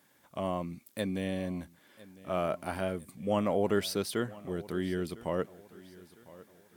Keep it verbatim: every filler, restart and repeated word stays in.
Um, and then uh, I have one older sister. We're three years apart.